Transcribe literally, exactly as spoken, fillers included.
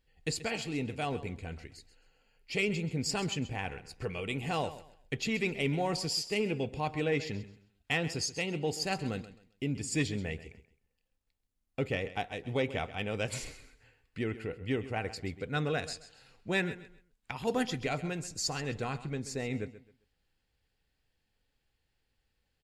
especially in developing countries. Changing consumption patterns, promoting health, achieving a more sustainable population, and sustainable settlement in decision-making. Okay, I, I, wake up. I know that's bureaucrat, bureaucratic speak, but nonetheless, when a whole bunch of governments sign a document saying that